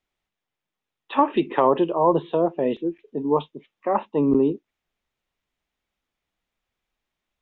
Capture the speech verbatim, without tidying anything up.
Toffee coated all the surfaces; it was disgustingly